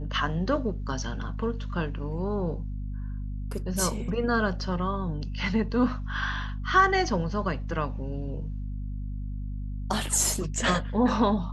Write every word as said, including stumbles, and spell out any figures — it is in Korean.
단독 국가잖아, 포르투갈도. 그래서 그치. 우리나라처럼 걔네도 한의 정서가 있더라고. 아, 진짜? 어.